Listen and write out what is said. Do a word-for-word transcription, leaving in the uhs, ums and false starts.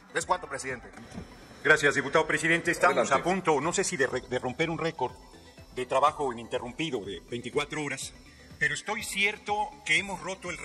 ¿Ves cuánto, presidente? Gracias, diputado presidente. Estamos Adelante. a punto, no sé si de, de romper un récord de trabajo ininterrumpido de veinticuatro horas, pero estoy cierto que hemos roto el